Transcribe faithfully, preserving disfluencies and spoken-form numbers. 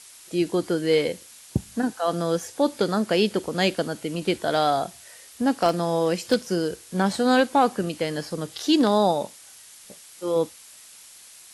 っていうことで、なんかあの、スポットなんかいいとこないかなって見てたら、なんかあの、一つ、ナショナルパークみたいなその木の、えっと、